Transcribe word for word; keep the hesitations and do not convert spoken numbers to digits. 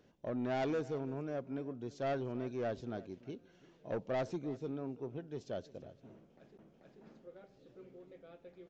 और न्यायालय से उन्होंने अपने को डिस्चार्ज होने की याचना की थी और प्रोसिक्यूशन ने उनको फिर डिस्चार्ज करा दिया। अच्छा, जिस प्रकार से सुप्रीम कोर्ट ने कहा था कि